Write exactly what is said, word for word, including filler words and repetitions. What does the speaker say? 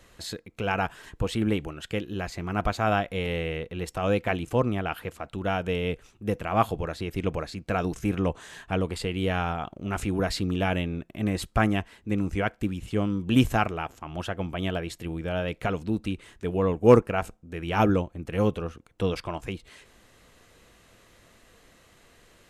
clara posible. Y bueno, es que la semana pasada eh, el estado de California, la jefatura de, de trabajo, por así decirlo, por así traducirlo a lo que sería una figura similar en, en España, denunció a Activision Blizzard, la famosa compañía, la distribuidora de Call of Duty, de World of Warcraft, de Diablo, entre otros, que todos conocéis,